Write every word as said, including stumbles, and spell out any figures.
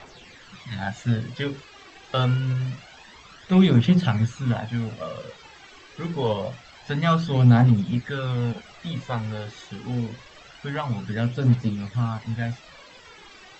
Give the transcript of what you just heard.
啊，是就嗯都有去尝试啊，就呃如果真要说哪里一个地方的食物会让我比较震惊的话，应该